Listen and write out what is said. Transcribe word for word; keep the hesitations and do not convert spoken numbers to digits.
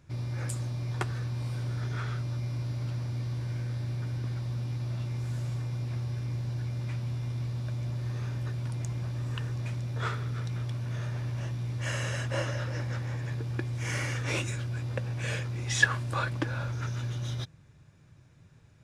He's so fucked up.